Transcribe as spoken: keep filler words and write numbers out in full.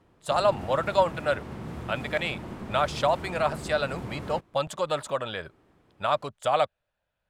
చాలా మొరటుగా ఉంటున్నారు, అందుకని నా షాపింగ్ రహస్యాలను మీతో పంచుకోదలుచుకోవడం లేదు. నాకు చాలా